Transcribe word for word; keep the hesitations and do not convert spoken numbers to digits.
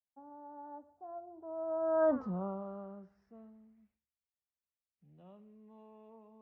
Namo